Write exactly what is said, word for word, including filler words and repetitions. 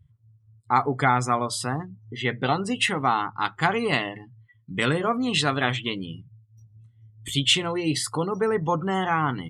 A ukázalo se, že Bronzičová a Kariér byli rovněž zavražděni. Příčinou jejich skonu byly bodné rány.